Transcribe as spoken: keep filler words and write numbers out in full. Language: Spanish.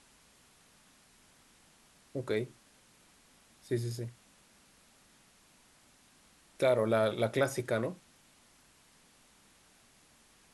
Ok, sí, sí, sí. Claro, la, la clásica, ¿no?